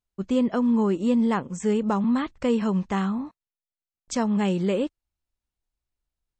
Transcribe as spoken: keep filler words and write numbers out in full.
Đầu tiên ông ngồi yên lặng dưới bóng mát cây hồng táo. Trong ngày lễ,